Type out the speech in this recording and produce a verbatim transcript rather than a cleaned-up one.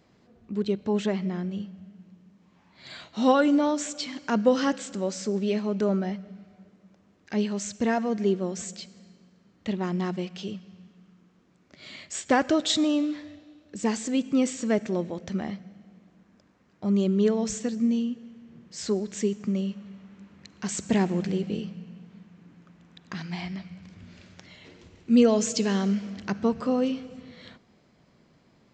bude požehnaný. Hojnosť a bohatstvo sú v jeho dome a jeho spravodlivosť trvá na veky. Statočným zasvitne svetlo vo tme. On je milosrdný, súcitný a spravodlivý. Amen. Milosť vám a pokoj